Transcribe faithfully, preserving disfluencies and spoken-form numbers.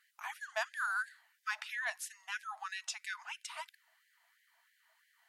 I remember my parents never wanted to go. My dad